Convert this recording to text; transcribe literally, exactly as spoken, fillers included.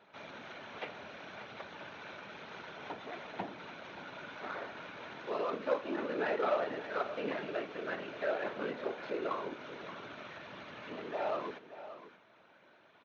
Well, I'm talking on the mobile and it's costing anyway some money, so I don't want to talk too long. No.